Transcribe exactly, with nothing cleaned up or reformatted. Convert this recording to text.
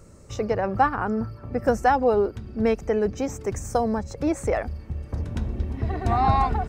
You should get a van because that will make the logistics so much easier. Wow.